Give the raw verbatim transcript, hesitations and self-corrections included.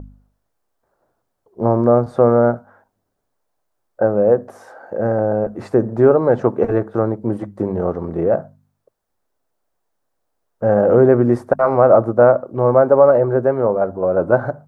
Ondan sonra evet, e, işte diyorum ya çok elektronik müzik dinliyorum diye. E, öyle bir listem var. Adı da normalde bana Emre demiyorlar bu arada.